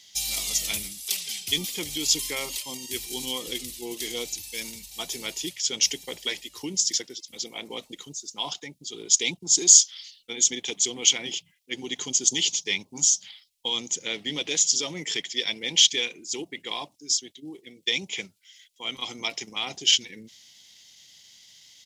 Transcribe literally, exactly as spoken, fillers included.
Ja, aus einem Interview sogar von dir, Bruno, irgendwo gehört, wenn Mathematik so ein Stück weit vielleicht die Kunst, ich sage das jetzt mal so in meinen Worten, die Kunst des Nachdenkens oder des Denkens ist, dann ist Meditation wahrscheinlich irgendwo die Kunst des Nichtdenkens. Und äh, wie man das zusammenkriegt, wie ein Mensch, der so begabt ist wie du im Denken, vor allem auch im Mathematischen, im